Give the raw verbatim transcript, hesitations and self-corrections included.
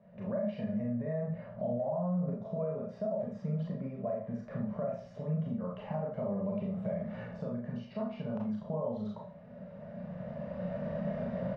direction, and then along the coil itself it seems to be like this compressed slinky or caterpillar looking thing. So the construction of these coils is